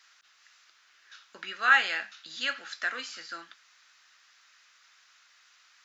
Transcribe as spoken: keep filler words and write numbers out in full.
убивая еву второй сезон